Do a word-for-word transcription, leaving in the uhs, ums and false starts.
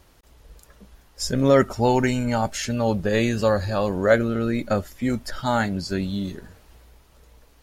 Similar clothing optional days are held regularly a few times a year.